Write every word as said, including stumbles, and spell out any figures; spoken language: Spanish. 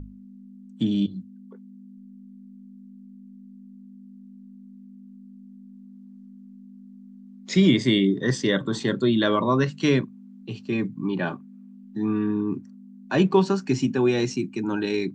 Y sí, sí, es cierto, es cierto. Y la verdad es que, es que, mira, mm, hay cosas que sí te voy a decir que no le